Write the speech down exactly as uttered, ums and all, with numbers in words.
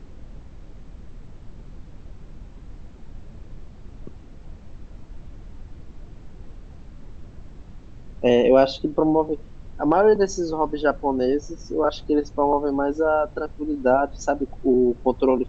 É, eu acho que promove. A maioria desses hobbies japoneses, eu acho que eles promovem mais a tranquilidade, sabe? O controle